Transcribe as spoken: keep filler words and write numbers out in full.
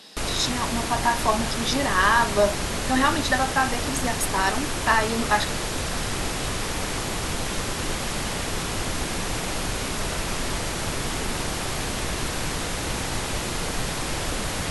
Tinha uma plataforma que girava, então realmente dava pra ver que eles gastaram. Tá aí, acho que